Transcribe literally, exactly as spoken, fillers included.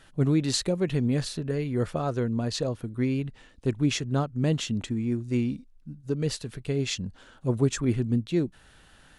When we discovered him yesterday, your father and myself agreed that we should not mention to you the the mystification of which we had been duped.